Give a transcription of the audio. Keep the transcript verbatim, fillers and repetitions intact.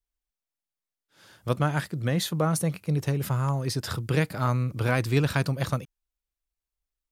Wat mij eigenlijk het meest verbaast, denk ik, in dit hele verhaal is het gebrek aan bereidwilligheid om echt aan